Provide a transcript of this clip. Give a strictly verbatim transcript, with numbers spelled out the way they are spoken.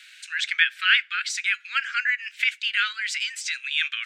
Listeners can bet five bucks to get one hundred fifty dollars instantly in bonus